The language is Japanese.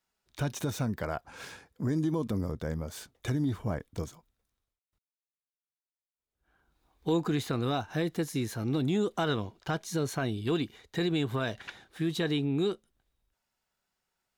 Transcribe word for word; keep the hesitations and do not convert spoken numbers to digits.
立田さんからウェンディ・モートンが歌います Tell Me Why。 どうぞ。お送りしたのは林哲司さんのニューアルバム立田さんより Tell Me Why フューチャリング